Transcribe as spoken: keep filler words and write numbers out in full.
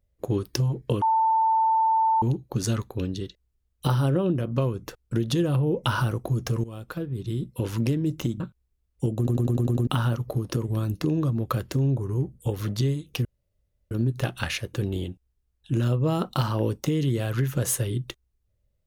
Oruguuto orurikuza Rukungiri. Aha roundabout rugiraho aha ruguuto rwa kabiri ovuge emiti aha ruguuto rwa Ntunga mu Katunguru ovuge kilomita ashatu n'ina. Raba aha hoteeri ya Riverside